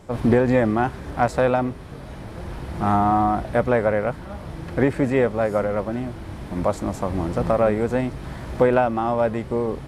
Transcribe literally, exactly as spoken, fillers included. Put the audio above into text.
बेल्जियममा आसाइलम apply गरेर refugee apply गरेर पनि बस्न सक्नुहुन्छ। तर यो चाहिँ पहिला माओवादीको